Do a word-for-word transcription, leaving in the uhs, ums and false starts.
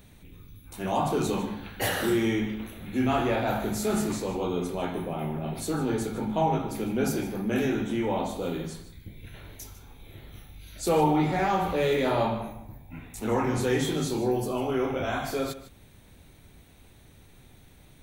In autism, we do not yet have consensus on whether it's microbiome or not. Certainly it's a component that's been missing from many of the G W A S studies. So we have a, um, an organization that's the world's only open access